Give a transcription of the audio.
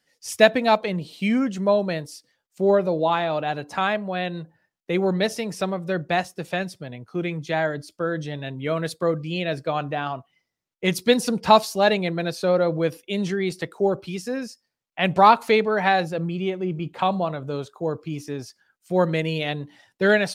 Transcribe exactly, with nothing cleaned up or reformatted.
stepping up in huge moments for the Wild at a time when they were missing some of their best defensemen, including Jared Spurgeon, and Jonas Brodin has gone down. It's been some tough sledding in Minnesota with injuries to core pieces, and Brock Faber has immediately become one of those core pieces for Minnie, and they're in a